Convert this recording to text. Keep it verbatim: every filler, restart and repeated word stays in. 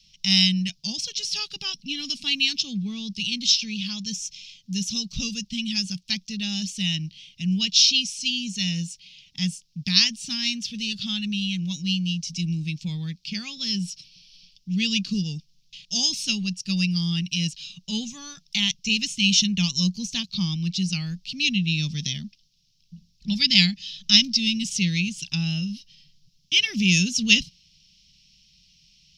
And also just talk about, you know, the financial world, the industry, how this this whole COVID thing has affected us, and and what she sees as as bad signs for the economy and what we need to do moving forward. Carol is really cool. Also, what's going on is over at davis nation dot locals dot com, which is our community over there. Over there, I'm doing a series of interviews with